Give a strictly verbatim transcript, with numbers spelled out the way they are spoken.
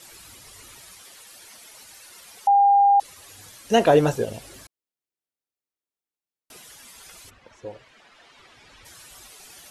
なんかありますよね。そう。